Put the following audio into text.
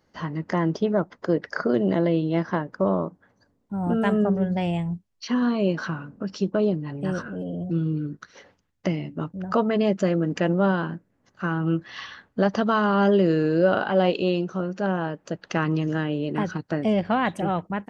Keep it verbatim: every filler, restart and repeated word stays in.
สถานการณ์ที่แบบเกิดขึ้นอะไรอย่างเงี้ยค่ะก็อ๋ออืมตามความรุนแรงใช่ค่ะก็คิดว่าอย่างนั้นเออนะคะเอออืมแต่แบบเนาะก็ไม่แน่ใจเหมือนกันว่าทางรัฐบาลหรืออะไรเองเขาจะจัดการยังไงอาจนะคะแต่ เออเขาอาจจะออกมาตร